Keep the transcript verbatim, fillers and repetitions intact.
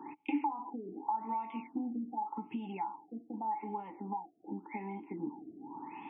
If I could, I'd write a smoothie encyclopedia just about the words of art and coincidence.